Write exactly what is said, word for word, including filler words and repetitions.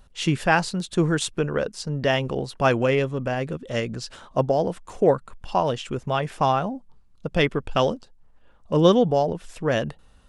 She fastens to her spinnerets and dangles, by way of a bag of eggs, a ball of cork polished with my file, a paper pellet, a little ball of thread,